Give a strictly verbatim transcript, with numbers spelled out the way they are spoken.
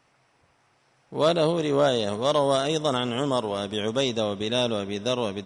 وله رواية. وروى أيضا عن عمر وأبي عبيدة وبلال وأبي ذر وأبي